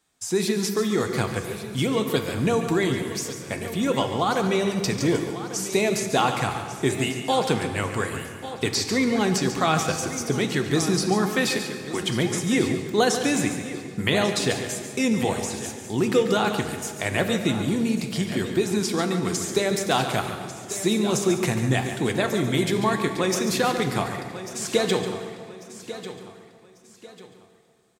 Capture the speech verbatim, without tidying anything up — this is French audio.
Decisions for your company. You look for the no-brainers. And if you have a lot of mailing to do, Stamps dot com is the ultimate no-brainer. It streamlines your processes to make your business more efficient, which makes you less busy. Mail checks, invoices, legal documents, and everything you need to keep your business running with Stamps dot com. Seamlessly connect with every major marketplace and shopping cart. Schedule. Schedule.